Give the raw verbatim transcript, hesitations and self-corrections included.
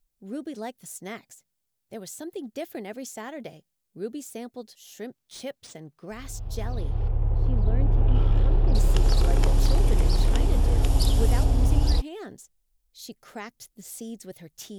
Ruby liked the snacks. There was something different every Saturday. Ruby sampled shrimp chips and grass jelly. She learned to eat pumpkin seeds like the children in China do, without using her hands. She cracked the seeds with her teeth.